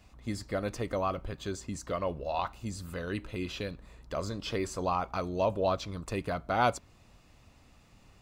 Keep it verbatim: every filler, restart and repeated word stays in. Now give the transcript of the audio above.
He's going to take a lot of pitches. He's going to walk. He's very patient, doesn't chase a lot. I love watching him take at bats.